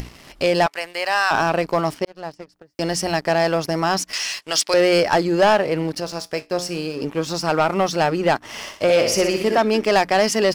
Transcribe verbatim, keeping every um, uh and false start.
El aprender a, a reconocer las expresiones en la cara de los demás nos puede ayudar en muchos aspectos e incluso salvarnos la vida. Eh, se dice también que la cara es el